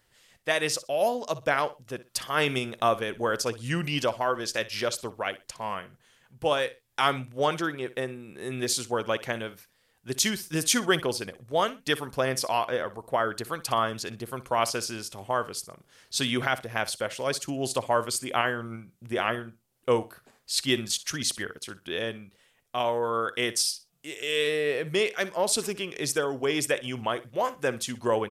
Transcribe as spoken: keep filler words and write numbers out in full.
that is all about the timing of it, where it's like you need to harvest at just the right time. But I'm wondering if, and, and this is where like kind of the two the two wrinkles in it. One, different plants require different times and different processes to harvest them. So you have to have specialized tools to harvest the iron the iron oak skins tree spirits, or and or it's. It may, I'm also thinking, is there ways that you might want them to grow in